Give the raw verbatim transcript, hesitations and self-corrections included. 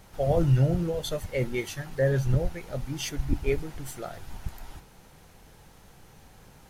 All known laws of aviation, there is no way a bee should be able to fly.